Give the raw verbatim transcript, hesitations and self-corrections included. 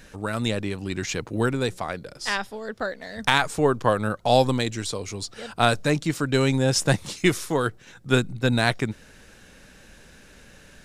around the idea of leadership, where do they find us? At Forward Partner. At Forward Partner, all the major socials. Yep. Uh, thank you for doing this. Thank you for the, the knack and